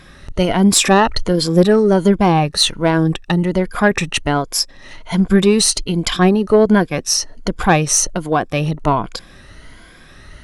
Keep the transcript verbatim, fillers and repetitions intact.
They unstrapped those little leather bags round under their cartridge belts and produced in tiny gold nuggets the price of what they had bought.